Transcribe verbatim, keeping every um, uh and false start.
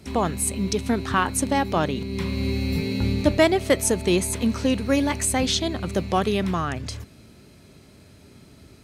response in different parts of our body. The benefits of this include relaxation of the body and mind,